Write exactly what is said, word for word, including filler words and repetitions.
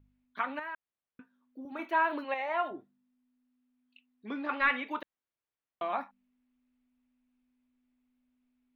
ครั้งหน้ากูไม่จ้างมึงแล้วมึงทำงานอย่างนี้กูจะเหรอ